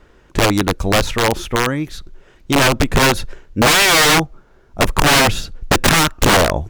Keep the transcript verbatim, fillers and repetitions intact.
tell you the cholesterol stories, you know, because now, of course, the cocktail,